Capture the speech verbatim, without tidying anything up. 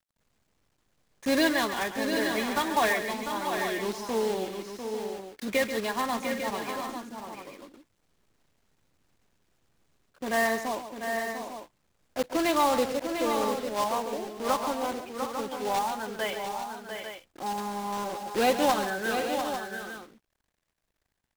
들으면 알 텐데 냉장고 열정사를 로또 두 개 중에 하나 쓴 사람이거든. 그래서 그래서 에쿠니가오리 책도 좋아하고 무라카미 책도 좋아하는데 어, 왜 좋아하냐면